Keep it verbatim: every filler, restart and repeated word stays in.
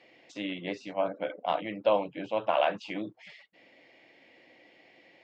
己也喜欢可能啊运动，比如说打篮球。